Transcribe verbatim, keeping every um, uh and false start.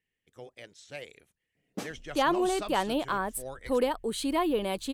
त्यामुळे त्याने आज थोड्या उशिरा येण्याची